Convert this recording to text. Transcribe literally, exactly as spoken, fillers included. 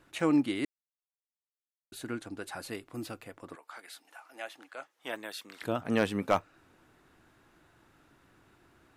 최원기 뉴스를 좀 더 자세히 분석해 보도록 하겠습니다. 안녕하십니까? 예, 안녕하십니까? 안녕하십니까?